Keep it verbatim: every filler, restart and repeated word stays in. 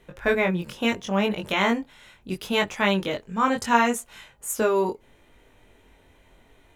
a program you can't join again. You can't try and get monetized. So